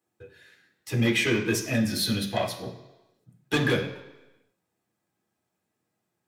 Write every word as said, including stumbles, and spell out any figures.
to make sure that this ends as soon as possible, then good.